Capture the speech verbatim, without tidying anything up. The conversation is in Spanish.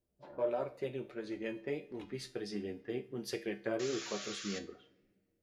Polar tiene un presidente, un vicepresidente, un secretario y cuatro miembros.